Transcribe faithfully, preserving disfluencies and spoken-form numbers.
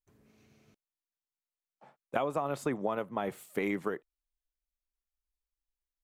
That was honestly one of my favorite